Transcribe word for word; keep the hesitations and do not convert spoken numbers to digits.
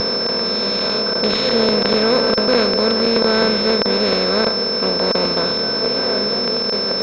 ishingiro urwego rw ibanze bireba rugomba